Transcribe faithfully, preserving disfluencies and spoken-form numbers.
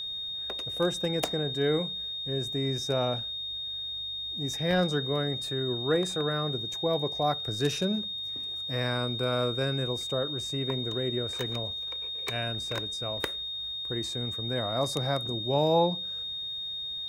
The first thing it's going to do is these, uh, these hands are going to race around to the twelve o'clock position, and uh, then it'll start receiving the radio signal and set itself pretty soon from there. I also have the wall